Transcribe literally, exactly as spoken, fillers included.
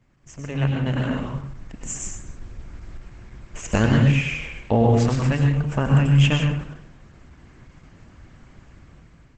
Somebody let me know if it's Spanish or something of that nature.